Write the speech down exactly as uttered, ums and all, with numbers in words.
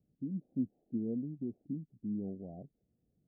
Do you sincerely wish me to be your wife?